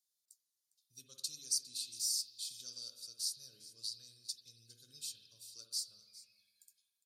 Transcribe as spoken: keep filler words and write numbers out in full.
The bacteria species Shigella flexneri was named in recognition of Flexner.